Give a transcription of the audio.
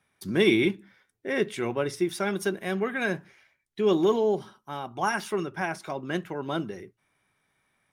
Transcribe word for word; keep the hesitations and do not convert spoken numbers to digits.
It's me. It's your old buddy Steve Simonson, and we're going to do a little uh, blast from the past called Mentor Monday.